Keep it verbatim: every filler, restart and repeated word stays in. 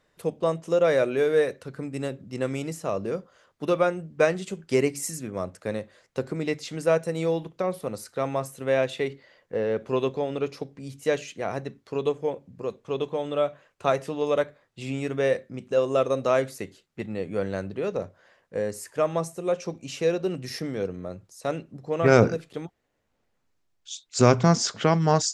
toplantıları ayarlıyor ve takım dina- dinamiğini sağlıyor. Bu da ben bence çok gereksiz bir mantık. Hani takım iletişimi zaten iyi olduktan sonra Scrum Master veya şey e, Product Owner'a çok bir ihtiyaç, ya hadi Product, O- Pro- Product Owner'a title olarak Junior ve mid level'lardan daha yüksek birini yönlendiriyor da e, Scrum Master'lar çok işe yaradığını düşünmüyorum ben. Sen bu konu Ya hakkında fikrin var zaten Scrum Master